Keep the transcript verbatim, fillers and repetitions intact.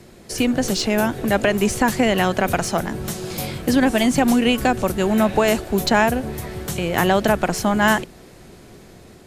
Siempre se lleva un aprendizaje de la otra persona. Es una experiencia muy rica porque uno puede escuchar eh, a la otra persona.